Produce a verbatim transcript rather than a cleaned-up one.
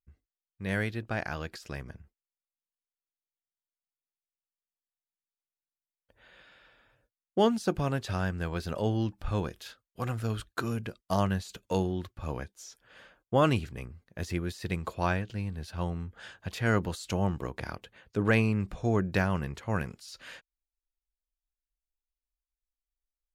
Narrated by Alex Lehman. Once upon a time there was an old poet, one of those good, honest old poets. One evening, as he was sitting quietly in his home, a terrible storm broke out. The rain poured down in torrents.